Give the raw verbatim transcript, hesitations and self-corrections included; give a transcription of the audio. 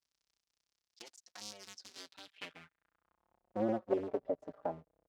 Jetzt anmelden zum Opa Flagger. Nur noch wenige Plätze frei.